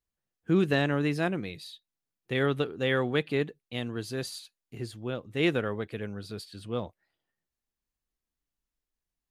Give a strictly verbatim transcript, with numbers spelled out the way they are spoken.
Who then are these enemies? They are the, they are wicked and resist his will. They that are wicked and resist his will.